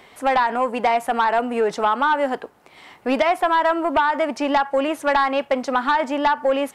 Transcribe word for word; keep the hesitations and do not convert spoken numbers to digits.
વડાનો વિદાય સમારંભ યોજવામાં આવ્યો હતો। વિદાય સમારંભ બાદ જિલ્લા પોલીસ વડાને પંચમહાલ જિલ્લા પોલીસ